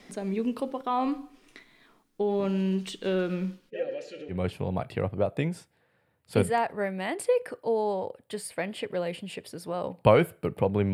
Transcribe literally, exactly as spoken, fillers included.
Im Jugendgrupperaum. Und um, emotional might tear up about things. So is that romantic or just friendship relationships as well? Both, but probably